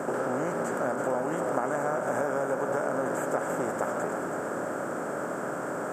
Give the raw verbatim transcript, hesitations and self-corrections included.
بلاني معناها هذا لابد أن يفتح فيه تحقيق.